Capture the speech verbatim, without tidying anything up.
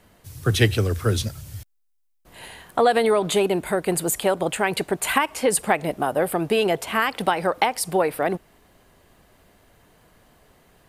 particular prisoner. eleven-year-old Jaden Perkins was killed while trying to protect his pregnant mother from being attacked by her ex-boyfriend.